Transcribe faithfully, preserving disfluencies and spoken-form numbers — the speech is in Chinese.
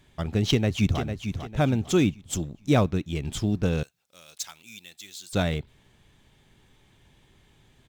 跟现代剧团，现代剧团，他们最主要的演出的呃场域呢，就是在